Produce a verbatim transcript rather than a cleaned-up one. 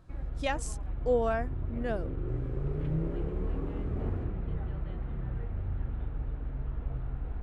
Yes or no?